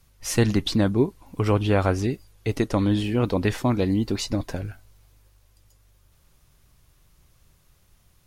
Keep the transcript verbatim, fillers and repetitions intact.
Celle des Pinabos, aujourd'hui arasée, était en mesure d'en défendre la limite occidentale.